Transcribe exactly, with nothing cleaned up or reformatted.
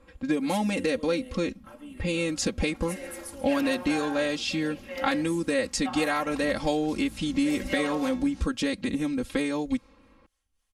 The moment that Blake put pen to paper on that deal last year, I knew that to get out of that hole, if he did fail, and we projected him to fail, we